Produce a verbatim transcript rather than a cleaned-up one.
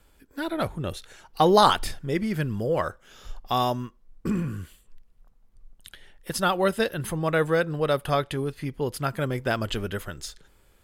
I don't know. Who knows? A lot, maybe even more. Um, it's not worth it. And from what I've read and what I've talked to with people, it's not going to make that much of a difference.